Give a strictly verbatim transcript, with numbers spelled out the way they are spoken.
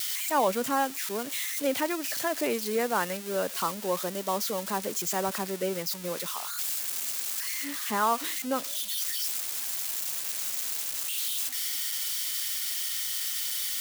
像我说他除了那他就他可以直接把那个糖果和那包速溶咖啡一起塞到咖啡杯里面送给我就好了，还要弄。